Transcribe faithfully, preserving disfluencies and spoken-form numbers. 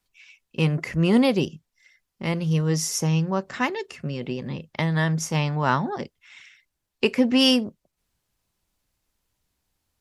in community. And he was saying, what kind of community? And I'm saying, well, it, it could be